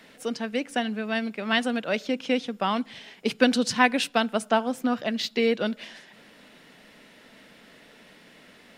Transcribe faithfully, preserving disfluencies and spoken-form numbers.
unterwegs sein und wir wollen gemeinsam mit euch hier Kirche bauen. Ich bin total gespannt, was daraus noch entsteht und